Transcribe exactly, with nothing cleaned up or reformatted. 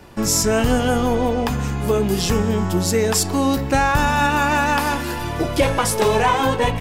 Vamos juntos escutar o que é Pastoral da